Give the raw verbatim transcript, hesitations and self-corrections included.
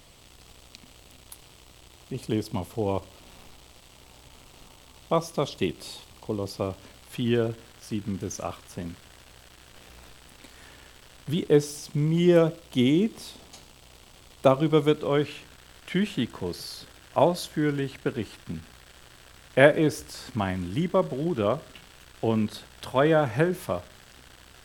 Ich lese mal vor, was da steht. Kolosser vier, sieben bis achtzehn. Wie es mir geht, darüber wird euch Tychikus ausführlich berichten. Er ist mein lieber Bruder und treuer Helfer